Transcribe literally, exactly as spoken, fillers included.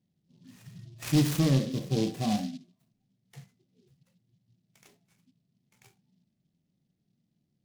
Who's served the whole time?